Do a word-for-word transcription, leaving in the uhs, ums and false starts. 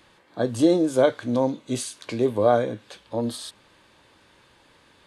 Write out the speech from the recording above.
А день за окном истлевает, он